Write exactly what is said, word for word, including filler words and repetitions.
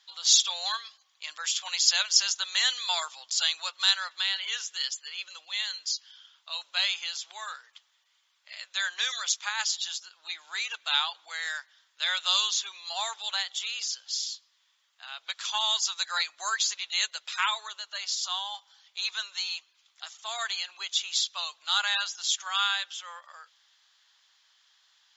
the storm. In verse twenty-seven, it says, the men marveled, saying, what manner of man is this, that even the winds obey his word? There are numerous passages that we read about where there are those who marveled at Jesus uh, because of the great works that he did, the power that they saw, even the authority in which he spoke, not as the scribes or, or